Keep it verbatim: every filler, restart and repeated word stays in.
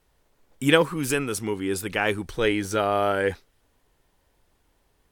You know who's in this movie is the guy who plays, uh...